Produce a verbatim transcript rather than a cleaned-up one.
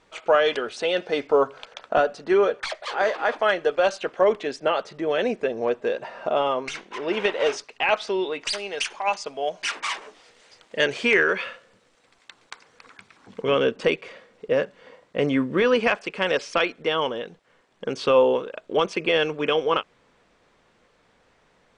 Sprite or sandpaper uh, to do it, I, I find the best approach is not to do anything with it. Um, leave it as absolutely clean as possible. And here, we're going to take it, and you really have to kind of sight down it. And so, once again, we don't want to